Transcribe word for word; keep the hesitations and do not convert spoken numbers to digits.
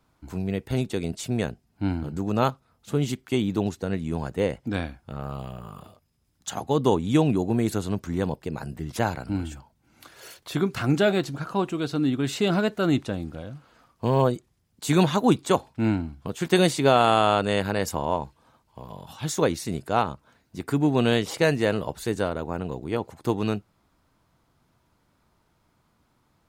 국민의 편익적인 측면 음. 어, 누구나 손쉽게 이동수단을 이용하되 네. 어, 적어도 이용 요금에 있어서는 불리함 없게 만들자라는 음. 거죠. 지금 당장에 지금 카카오 쪽에서는 이걸 시행하겠다는 입장인가요? 어, 지금 하고 있죠. 음. 어, 출퇴근 시간에 한해서 어, 할 수가 있으니까 이제 그 부분을 시간 제한을 없애자라고 하는 거고요. 국토부는